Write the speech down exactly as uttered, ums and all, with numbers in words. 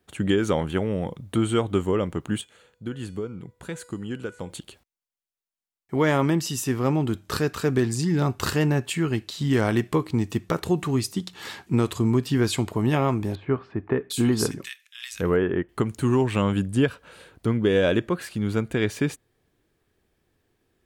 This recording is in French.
portugaise à environ deux heures de vol, un peu plus, de Lisbonne, donc presque au milieu de l'Atlantique. Ouais, hein, même si c'est vraiment de très très belles îles, hein, très nature et qui à l'époque n'étaient pas trop touristiques, notre motivation première, hein, bien sûr, c'était les avions. Et ouais, et comme toujours, j'ai envie de dire, donc bah, à l'époque, ce qui nous intéressait,